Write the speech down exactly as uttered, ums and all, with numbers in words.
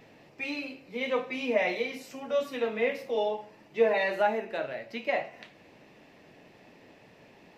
P, ये जो P है ये सूडोसिलोमेट्स को जो है जाहिर कर रहा है, ठीक है।